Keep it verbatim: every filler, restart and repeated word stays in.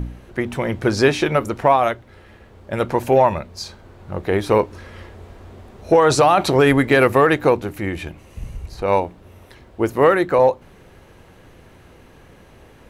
between position of the product and the performance. Okay, so horizontally we get a vertical diffusion. So with vertical,